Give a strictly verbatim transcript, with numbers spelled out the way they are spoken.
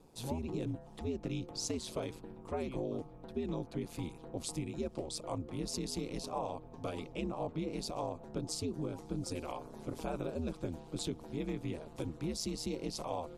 vier een twee drie ses vyf Craig Hall twee nul twee vier of stuur 'n e-pos aan b c c s a by n a b s a punt co punt z a. Vir verdere inligting besoek w w w punt b c c s a